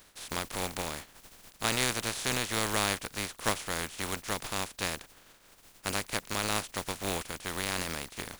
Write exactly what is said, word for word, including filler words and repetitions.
My poor boy, I knew that as soon as you arrived at these crossroads you would drop half dead, and I kept my last drop of water to reanimate you.